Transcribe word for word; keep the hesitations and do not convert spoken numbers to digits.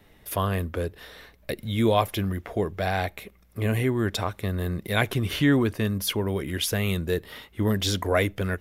fine. But you often report back, you know, hey, we were talking, and, and I can hear within sort of what you're saying that you weren't just griping or